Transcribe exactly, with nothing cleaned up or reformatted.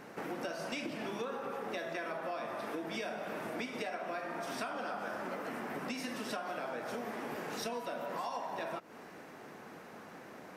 O tasdik kedua der Therapeut, wo wir mit Therapeuten zusammenarbeiten. Und diese Zusammenarbeit so soll dann auch der